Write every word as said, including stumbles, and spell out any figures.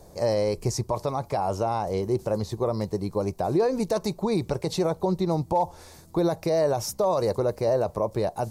eh, che si portano a casa e dei premi sicuramente di qualità. Li ho invitati qui perché ci raccontino un po' quella che è la storia, quella che è la propria